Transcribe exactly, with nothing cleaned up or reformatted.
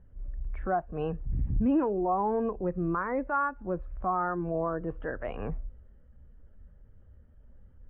Trust me, being alone with my thoughts was far more disturbing.